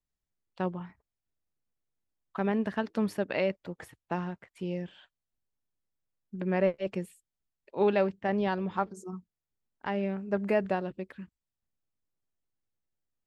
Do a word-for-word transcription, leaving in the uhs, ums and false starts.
طبعا. وكمان دخلت مسابقات وكسبتها كتير بمراكز، أولى والتانية على المحافظة. أيوة ده بجد على فكرة.